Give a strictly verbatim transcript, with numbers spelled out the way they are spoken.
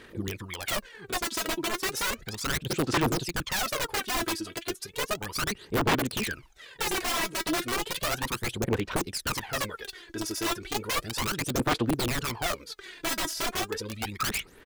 who ran for re-election. Number seven will go to the South because of Senate official decision to seek to toss other corruption increases on candidates' city council, rural survey, and board of education. As they call out the most many Kitchener residents were forced to reckon with a tight, expensive housing market. Businesses said it's impeding growth, and some residents have been forced to leave their maritime homes. This is so progress in alleviating the crunch.